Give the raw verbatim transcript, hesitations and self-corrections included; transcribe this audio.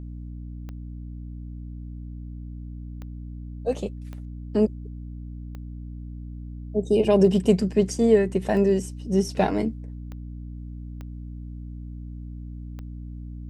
Ok. Donc, ok, genre depuis que t'es tout petit, euh, t'es fan de, de Superman.